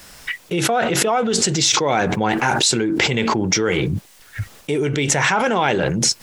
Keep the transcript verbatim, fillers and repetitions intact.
If I if I was to describe my absolute pinnacle dream, it would be to have an island